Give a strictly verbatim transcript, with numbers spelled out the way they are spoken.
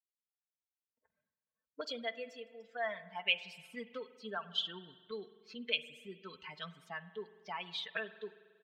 目前的天气部分，台北是十四度，基隆十五度，新北十四度，台中十三度，嘉义十二度，